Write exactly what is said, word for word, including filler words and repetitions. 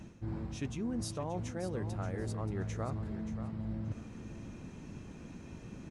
Should you install trailer tires on your truck?